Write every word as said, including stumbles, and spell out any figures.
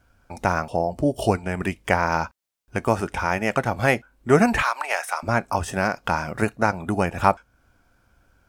ต่างๆของผู้คนในอเมริกาแล้วก็สุดท้ายเนี่ยก็ทำให้โดนัลด์ทรัมป์เนี่ยสามารถเอาชนะการเลือกตั้งด้วยนะครับ